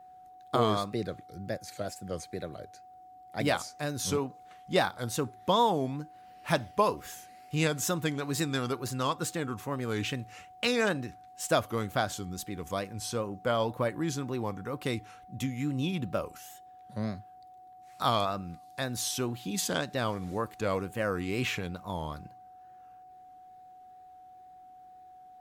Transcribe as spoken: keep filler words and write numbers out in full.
Or um, speed of faster than speed of light. I yeah, guess. and so mm. yeah, and so Bohm had both. He had something that was in there that was not the standard formulation, and stuff going faster than the speed of light. And so Bell quite reasonably wondered, okay, do you need both? Mm. Um, and so he sat down and worked out a variation on